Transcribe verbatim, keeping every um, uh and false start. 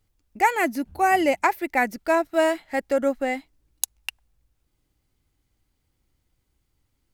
Ghana dukɔa le Afrika dukɔa ƒe ɣetoɖoƒe.